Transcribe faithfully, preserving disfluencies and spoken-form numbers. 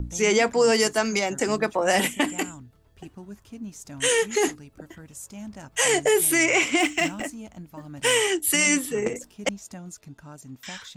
Si ella pudo, yo también tengo que poder. People with kidney stones usually prefer to stand up. Sí. Nausea and vomiting. Sí, sí. Kidney stones can cause infection.